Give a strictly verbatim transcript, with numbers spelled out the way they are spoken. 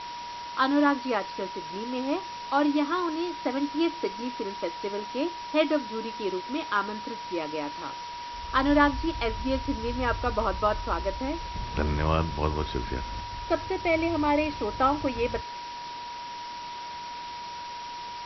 अनुराग जी आजकल सिडनी में है और यहाँ उन्हें सेवेंटिएथ सिडनी फिल्म फेस्टिवल के हेड ऑफ जूरी के रूप में आमंत्रित किया गया था। अनुराग जी, एसबीएस हिंदी में आपका बहुत बहुत स्वागत है। धन्यवाद, बहुत बहुत शुक्रिया। सबसे पहले हमारे श्रोताओं को ये बता